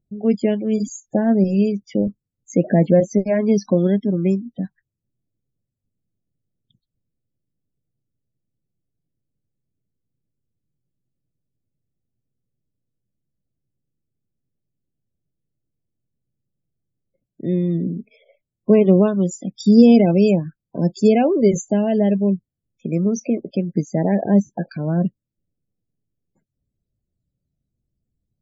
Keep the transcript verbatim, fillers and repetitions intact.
Tango ya no está, de hecho, se cayó hace años con una tormenta. Mm, bueno, vamos, aquí era, vea, aquí era donde estaba el árbol. Tenemos que, que empezar a, a, a cavar.